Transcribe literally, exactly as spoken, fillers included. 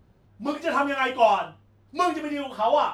มึงจะทำยังไงก่อนมึงจะไปดีลกับเขาอ่ะ